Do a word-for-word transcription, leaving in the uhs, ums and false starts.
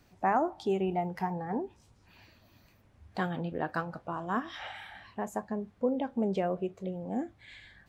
Pel kiri dan kanan. Tangan di belakang kepala. Rasakan pundak menjauhi telinga.